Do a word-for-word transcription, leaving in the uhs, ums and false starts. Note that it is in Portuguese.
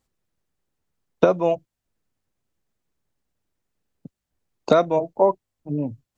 Tá bom, tá bom. Qual... Hum.